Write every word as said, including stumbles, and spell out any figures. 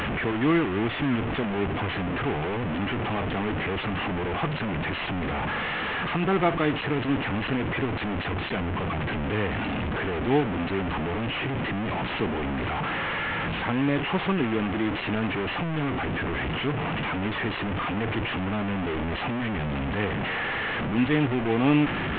득표율 오십육 점 오 퍼센트로 민주통합당의 대선 후보로 확정이 됐습니다. 한 달 가까이 치러진 경선의 피로증이 적지 않을 것 같은데 그래도 문재인 후보는 실팀이 없어 보입니다. 당내 초선 의원들이 지난주에 성명을 발표를 했죠. 당의 쇄신을 강력히 주문하는 내용의 성명이었는데 문재인 후보는